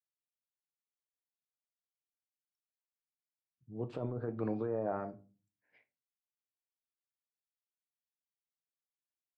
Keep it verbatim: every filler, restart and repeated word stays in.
موجود في أمريكا الجنوبية يا عم.